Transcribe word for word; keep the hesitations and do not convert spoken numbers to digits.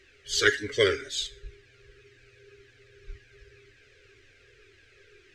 Second class.